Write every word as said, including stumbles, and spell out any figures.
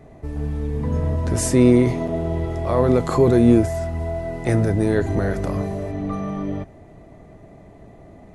to see our Lakota youth in the New York Marathon.